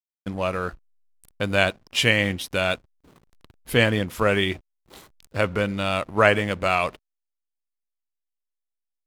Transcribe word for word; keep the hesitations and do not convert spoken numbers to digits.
letter, and that change that Fannie and Freddie have been uh, writing about.